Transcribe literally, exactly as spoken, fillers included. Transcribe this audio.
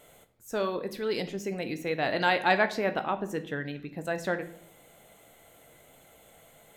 So it's really interesting that you say that. And I, I've actually had the opposite journey because I started